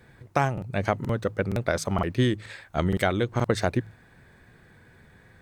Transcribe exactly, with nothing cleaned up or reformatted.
ตั้งนะครับไม่ว่าจะเป็นตั้งแต่สมัยที่มีการเลือกพรรคประชาธิ